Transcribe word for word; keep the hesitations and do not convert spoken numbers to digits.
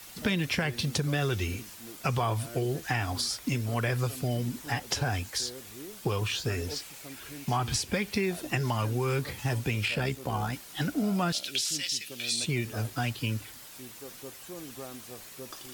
been attracted to melody above all else in whatever form that takes, Welsh says. My perspective and my work have been shaped by an almost obsessive pursuit of making